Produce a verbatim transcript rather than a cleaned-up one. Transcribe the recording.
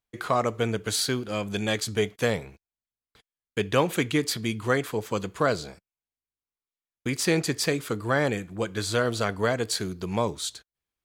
caught up in the pursuit of the next big thing. But don't forget to be grateful for the present. We tend to take for granted what deserves our gratitude the most.